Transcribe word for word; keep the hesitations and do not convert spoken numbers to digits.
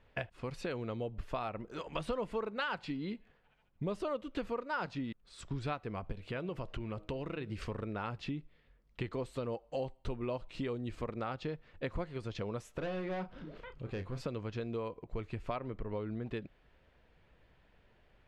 Eh, forse è una mob farm. No, ma sono fornaci? Ma sono tutte fornaci? Scusate, ma perché hanno fatto una torre di fornaci che costano otto blocchi ogni fornace? E qua che cosa c'è? Una strega? Ok, qua stanno facendo qualche farm probabilmente...